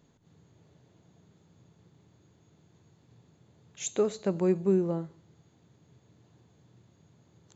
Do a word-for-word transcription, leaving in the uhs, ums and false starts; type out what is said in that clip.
что с тобой было